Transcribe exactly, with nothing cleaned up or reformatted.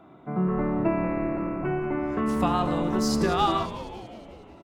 Follow the star.